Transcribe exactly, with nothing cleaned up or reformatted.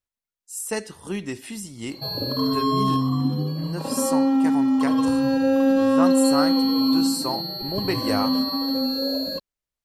sept rue des Fusillés de mille neuf cent quarante-quatre, vingt-cinq, deux cents Montbéliard